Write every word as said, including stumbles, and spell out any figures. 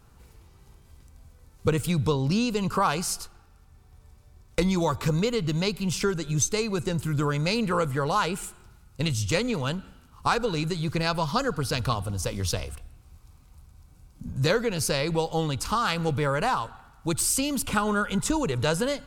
But if you believe in Christ and you are committed to making sure that you stay with him through the remainder of your life, and it's genuine, I believe that you can have one hundred percent confidence that you're saved. They're going to say, well, only time will bear it out, which seems counterintuitive, doesn't it?